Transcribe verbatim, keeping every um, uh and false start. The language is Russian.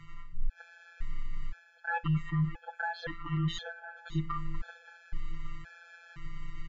Алиса, покажи мне шалочку.